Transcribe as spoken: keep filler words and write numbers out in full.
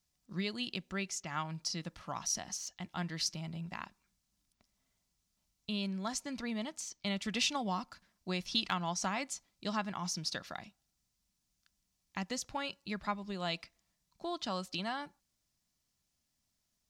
Really, it breaks down to the process and understanding that. In less than three minutes, in a traditional wok with heat on all sides, you'll have an awesome stir fry. At this point, you're probably like, cool, Celestina,